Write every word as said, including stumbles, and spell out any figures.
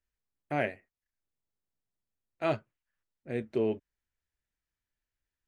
はい。あ、えっと、